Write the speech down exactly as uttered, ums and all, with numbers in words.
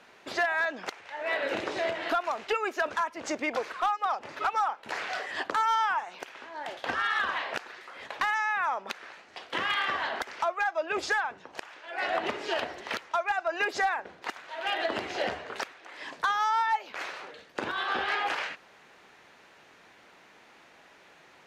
Come on, do it some attitude, people. Come on, come on. I, I am, am a revolution. A revolution. A revolution. A revolution. I, I